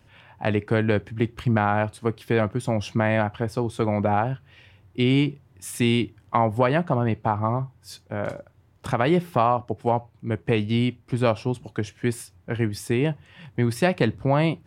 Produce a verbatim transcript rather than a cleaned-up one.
à l'école publique primaire, tu vois, qui fait un peu son chemin après ça au secondaire. Et c'est en voyant comment mes parents euh, travaillaient fort pour pouvoir me payer plusieurs choses pour que je puisse réussir, mais aussi à quel point